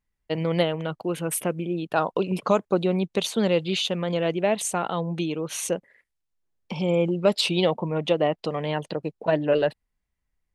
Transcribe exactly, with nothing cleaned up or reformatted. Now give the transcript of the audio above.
Non è una cosa stabilita. O Il corpo di ogni persona reagisce in maniera diversa a un virus. E il vaccino, come ho già detto, non è altro che quello alla